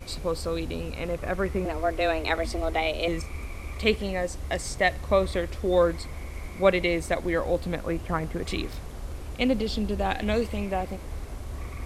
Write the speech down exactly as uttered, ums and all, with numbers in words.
supposed to leading, and if everything that we're doing every single day is taking us a step closer towards what it is that we are ultimately trying to achieve. In addition to that, another thing that I think